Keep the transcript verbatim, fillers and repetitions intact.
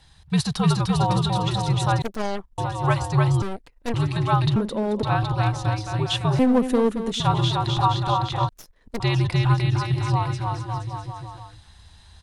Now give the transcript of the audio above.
Mister Thomas was inside the door, resting, resting, and looking round him at all the bad places, which for him were filled with the shadow, shadow, shadow, the daily companions of his life.